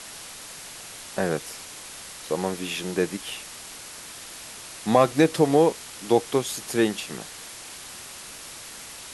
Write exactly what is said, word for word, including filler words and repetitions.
Evet. O zaman Vision dedik. Magneto mu Doktor Strange mi?